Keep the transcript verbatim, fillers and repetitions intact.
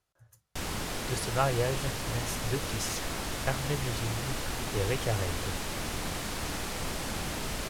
De ce mariage naissent deux fils, Herménégilde et Récarède.